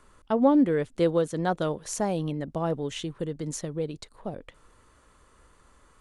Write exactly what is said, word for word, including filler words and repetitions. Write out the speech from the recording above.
I wonder if there was another saying in the Bible she would have been so ready to quote.